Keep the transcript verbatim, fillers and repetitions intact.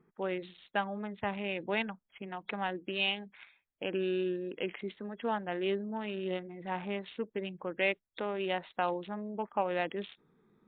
pues dan un mensaje bueno, sino que más bien el, existe mucho vandalismo y el mensaje es súper incorrecto y hasta usan vocabularios